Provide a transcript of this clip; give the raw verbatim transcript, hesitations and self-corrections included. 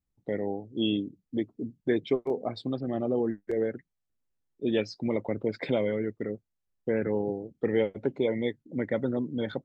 pero y de de hecho, hace una semana la volví a ver, y ya es como la cuarta vez que la veo, yo creo. Pero pero fíjate que a mí me me queda pensando me deja